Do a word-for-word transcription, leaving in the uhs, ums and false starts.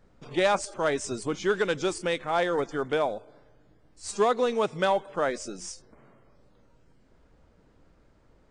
gas prices, which you're going to just make higher with your bill. Struggling with milk prices.